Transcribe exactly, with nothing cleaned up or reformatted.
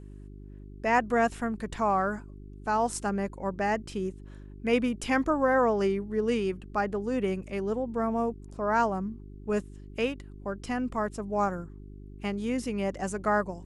Bad breath from catarrh, foul stomach, or bad teeth may be temporarily relieved by diluting a little bromochloralum with eight or ten parts of water and using it as a gargle.